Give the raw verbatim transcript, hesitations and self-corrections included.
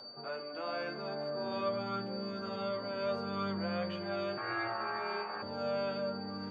And I look forward to the resurrection.